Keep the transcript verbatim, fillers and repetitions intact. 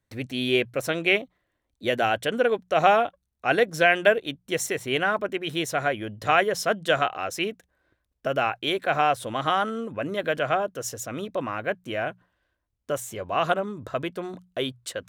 द्वितीये प्रसङ्गे, यदा चन्द्रगुप्तः अलेक्साण्डर् इत्यस्य सेनापतिभिः सह युद्धाय सज्जः आसीत्, तदा एकः सुमहान् वन्यगजः तस्य समीपमागत्य तस्य वाहनं भवितुम् ऐच्छत्।